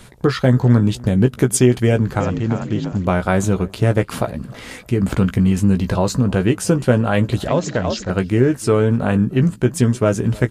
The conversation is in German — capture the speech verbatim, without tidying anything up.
Beschränkungen nicht mehr mitgezählt werden, Quarantänepflichten bei Reiserückkehr wegfallen. Geimpfte und Genesene, die draußen unterwegs sind, wenn eigentlich Ausgangssperre gilt, sollen einen Impf- bzw. Infektions